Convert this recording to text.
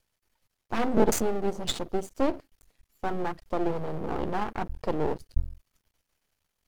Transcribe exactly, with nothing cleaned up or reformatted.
Dann wurde sie in dieser Statistik von Magdalene Neuner abgelost.